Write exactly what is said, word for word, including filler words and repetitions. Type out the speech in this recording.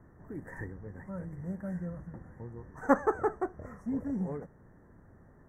福井から読めないんだけど。メーカーに電話する。ほんと新製品。